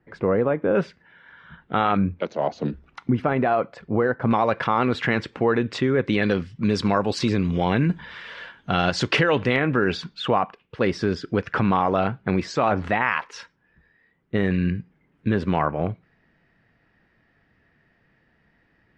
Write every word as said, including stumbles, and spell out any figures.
story like this. Um, That's awesome. We find out where Kamala Khan was transported to at the end of Miz Marvel season one. Uh, so Carol Danvers swapped places with Kamala, and we saw that in Miz Marvel.